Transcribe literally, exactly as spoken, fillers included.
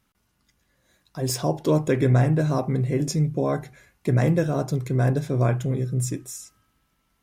Als Hauptort der Gemeinde haben in Helsingborg Gemeinderat und Gemeindeverwaltung ihren Sitz.